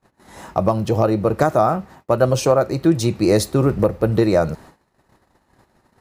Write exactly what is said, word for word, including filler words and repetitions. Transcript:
Abang Johari berkata, pada mesyuarat itu G P S turut berpendirian.